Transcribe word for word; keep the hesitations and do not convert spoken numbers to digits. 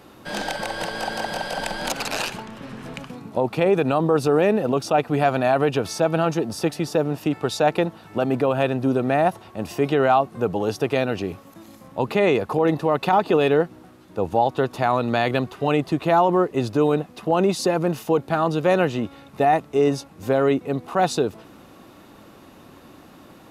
Okay, the numbers are in. It looks like we have an average of seven hundred sixty-seven feet per second. Let me go ahead and do the math and figure out the ballistic energy. Okay, according to our calculator, the Walther Talon Magnum twenty-two caliber is doing twenty-seven foot-pounds of energy. That is very impressive.